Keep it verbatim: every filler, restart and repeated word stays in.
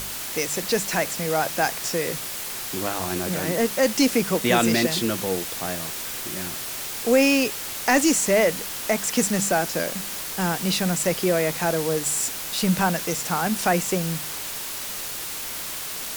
this. It just takes me right back to, well, I know, you know a, a difficult the position. The unmentionable playoff, yeah. We, as you said, ex-Kisuno Sato, uh, Nishonoseki Oyakata was Shimpan at this time, facing